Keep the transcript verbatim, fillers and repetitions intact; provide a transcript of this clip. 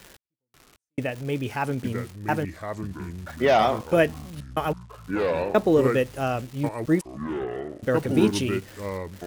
that maybe haven't been that maybe haven't, haven't been yeah but uh, yeah up a little but, bit um you uh, briefly yeah, Bercovici um,